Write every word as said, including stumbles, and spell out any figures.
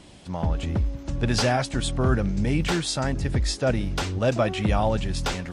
Cosmology. The disaster spurred a major scientific study led by geologist Andrew